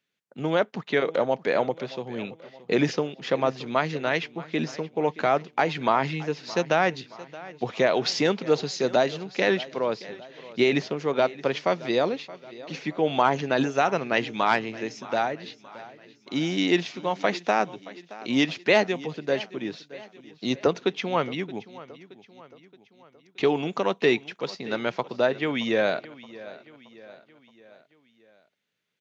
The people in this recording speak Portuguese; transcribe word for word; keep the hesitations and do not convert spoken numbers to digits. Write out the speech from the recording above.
Não é porque é uma, é uma pessoa ruim. Eles são chamados de marginais porque eles são colocados às margens da sociedade. Porque o centro da sociedade não quer eles próximos. E aí eles são jogados para as favelas, que ficam marginalizadas nas margens das cidades, e eles ficam afastados. E eles perdem a oportunidade por isso. E tanto que eu tinha um amigo que eu nunca notei, que tipo assim, na minha faculdade eu ia...